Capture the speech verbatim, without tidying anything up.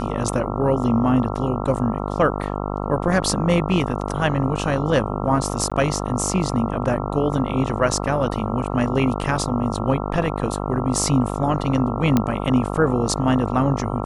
Dorothy as that worldly-minded little government clerk. Or perhaps it may be that the time in which I live wants the spice and seasoning of that golden age of rascality in which my Lady Castlemaine's white petticoats were to be seen flaunting in the wind by any frivolous-minded lounger who